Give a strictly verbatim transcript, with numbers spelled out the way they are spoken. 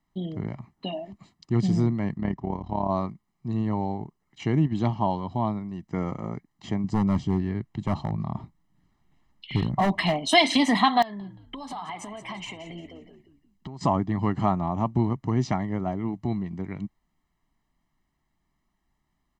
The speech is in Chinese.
嗯，对啊，对，尤其是美、嗯、美国的话，你有学历比较好的话呢，你的签证那些也比较好拿。对 ，OK， 所以其实他们多少还是会看学历的，多少一定会看啊，他不不会想一个来路不明的人。